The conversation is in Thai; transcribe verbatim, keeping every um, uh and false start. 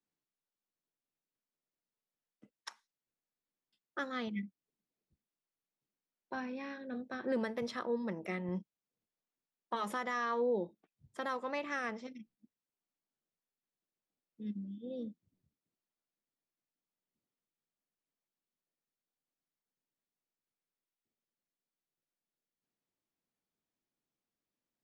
อะไรนะ? ปลาย่างน้ำปลา หรือมันเป็นชะอมเหมือนกัน? อ๋อ สะเดา สะเดาก็ไม่ทานใช่ไหม? อืม